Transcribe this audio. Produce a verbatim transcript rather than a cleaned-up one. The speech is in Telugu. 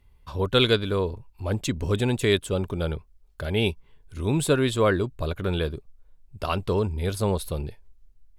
హోటల్ గదిలో మంచి భోజనం చేయొచ్చు అనుకున్నాను, కానీ రూమ్ సర్వీస్ వాళ్ళు పలకడం లేదు, దాంతో నీరసం వస్తోంది.